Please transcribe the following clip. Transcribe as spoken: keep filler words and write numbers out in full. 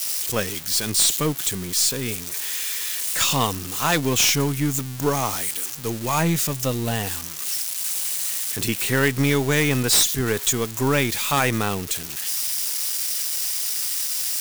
plagues, and spoke to me, saying, Come, I will show you the bride, the wife of the Lamb. And he carried me away in the Spirit to a great high mountain,